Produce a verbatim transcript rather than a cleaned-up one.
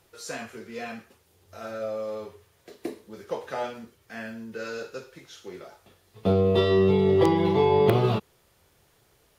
sound through the amp uh, with a copper cone and uh, the pig squealer.